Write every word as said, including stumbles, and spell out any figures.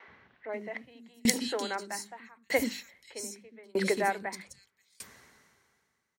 Roeddech chi gyd yn sôn am bethau hapus cyn i chi fynd gyda'r bechgyn.